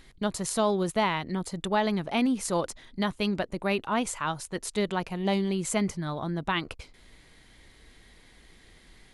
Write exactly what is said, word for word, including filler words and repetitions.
Not a soul was there, not a dwelling of any sort, nothing but the great ice house that stood like a lonely sentinel on the bank.